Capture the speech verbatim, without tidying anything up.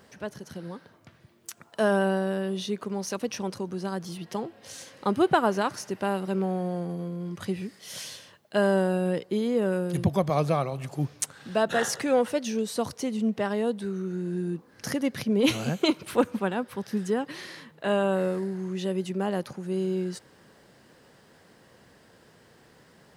Je suis pas très très loin. Euh, j'ai commencé, en fait, je suis rentrée aux Beaux-Arts à dix-huit ans, un peu par hasard, c'était pas vraiment prévu. Euh, et, euh, et pourquoi par hasard alors du coup ? Bah parce que en fait, je sortais d'une période où, très déprimée, ouais. pour, voilà, pour tout dire, euh, où j'avais du mal à trouver